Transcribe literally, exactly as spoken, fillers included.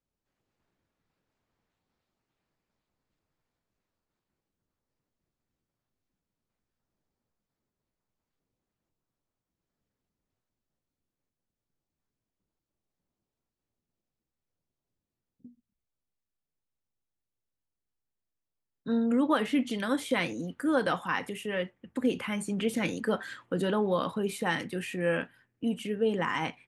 嗯，如果是只能选一个的话，就是不可以贪心，只选一个，我觉得我会选就是预知未来，